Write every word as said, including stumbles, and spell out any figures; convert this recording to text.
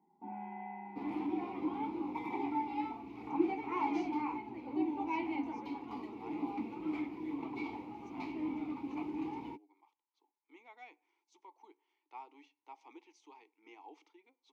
Mega geil, super cool. Dadurch, da vermittelst du halt mehr Aufträge. So,